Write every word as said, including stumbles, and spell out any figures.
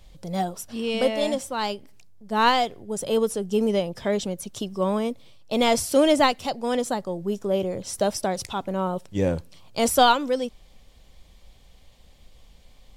something else. Yeah. But then it's like God was able to give me the encouragement to keep going. And as soon as I kept going, it's like a week later, stuff starts popping off. Yeah. And so I'm really